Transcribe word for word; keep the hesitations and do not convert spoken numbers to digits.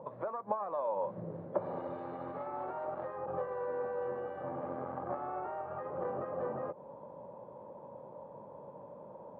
Philip Marlowe.